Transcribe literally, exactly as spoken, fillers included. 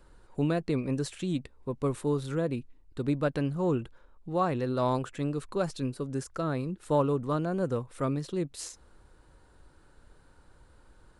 who met him in the street were perforce ready to be buttonholed, while a long string of questions of this kind followed one another from his lips.